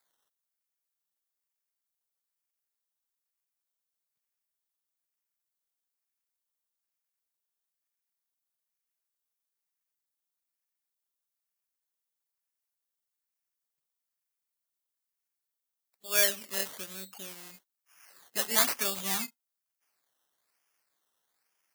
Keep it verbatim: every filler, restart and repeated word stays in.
Ouais, ouais, c'est vrai que... Il y a de l'inscription.